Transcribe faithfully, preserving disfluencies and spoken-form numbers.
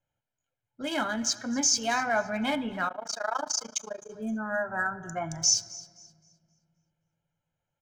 Leon's Commissario Vernetti novels are all situated in or around Venice.